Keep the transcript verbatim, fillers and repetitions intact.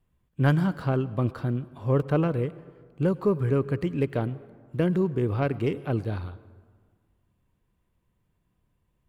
ᱱᱟᱱᱦᱟ ᱠᱷᱟᱞ ᱵᱟᱝᱠᱷᱟᱱ ᱦᱚᱲ ᱛᱟᱞᱟᱨᱮ ᱞᱟᱹᱣᱠᱟᱹ ᱵᱷᱤᱲᱟᱹᱣ ᱠᱟᱹᱴᱤᱡ ᱞᱮᱠᱟᱱ ᱰᱟᱸᱰᱩ ᱵᱮᱣᱦᱟᱨ ᱜᱮ ᱟᱞᱜᱟᱼᱟ ᱾